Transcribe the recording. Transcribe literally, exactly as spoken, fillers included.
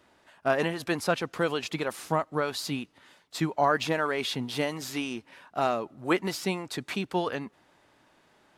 Uh, and it has been such a privilege to get a front row seat to our generation, Gen Z, uh, witnessing to people and